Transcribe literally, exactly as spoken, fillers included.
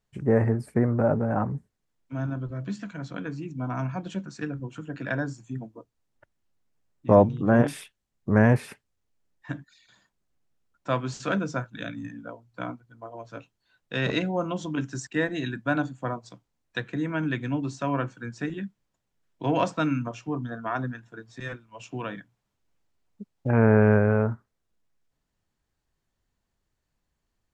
جاهز فين بقى ده يا عم؟ ما انا بلبس لك على سؤال لذيذ، ما انا انا محضر شويه اسئله فبشوف لك الالذ فيهم بقى. طب يعني فاهم. ماشي. ماشي. طب السؤال ده سهل، يعني لو انت عندك المعلومه سهله. آه، ايه هو النصب التذكاري اللي اتبنى في فرنسا تكريما لجنود الثوره الفرنسيه، وهو اصلا مشهور من المعالم الفرنسيه المشهوره يعني. آه